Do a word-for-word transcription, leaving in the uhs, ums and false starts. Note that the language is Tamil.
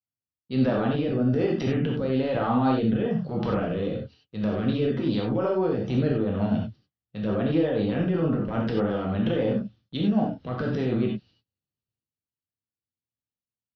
இந்த வணிகர் வந்து திருட்டு பையிலே ராமா என்று கூப்பிடுறாரு. இந்த வணிகருக்கு எவ்வளவு திமிர் வேணும், இந்த வணிகரை இரண்டில் ஒன்று பார்த்து விடலாம் என்று இன்னும் பக்கத்து வீ